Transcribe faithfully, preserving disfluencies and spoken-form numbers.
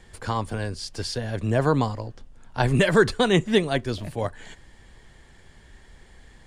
confidence to say I've never modeled. I've never done anything like this before.